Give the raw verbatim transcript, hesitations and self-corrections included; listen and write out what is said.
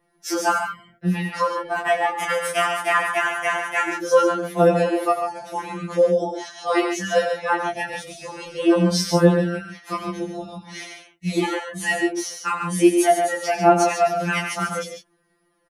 Zusammen willkommen bei der ganz, ganz, ganz, ganz, ganz, ganz besonderen Folge von Toni und Co. Heute hören wir nämlich die Jubiläumsfolge von Toni. Wir sind am siebzehnten September zweitausenddreiundzwanzig.